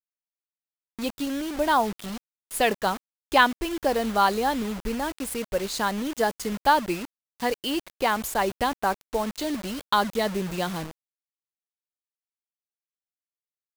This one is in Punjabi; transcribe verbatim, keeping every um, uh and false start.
ਯਕੀਨੀ ਬਣਾਓ ਕਿ ਸੜਕਾਂ ਕੈਂਪਿੰਗ ਕਰਨ ਵਾਲਿਆਂ ਨੂੰ ਬਿਨਾਂ ਕਿਸੇ ਪਰੇਸ਼ਾਨੀ ਜਾਂ ਚਿੰਤਾ ਦੇ ਹਰੇਕ ਕੈਂਪਸਾਈਟਾਂ ਤੱਕ ਪਹੁੰਚਣ ਦੀ ਆਗਿਆ ਦਿੰਦੀਆਂ ਹਨ।